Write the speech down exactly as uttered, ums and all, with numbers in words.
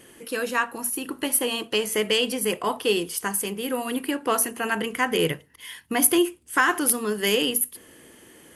que eu já consigo perce- perceber e dizer, ok, ele está sendo irônico e eu posso entrar na brincadeira. Mas tem fatos, uma vez,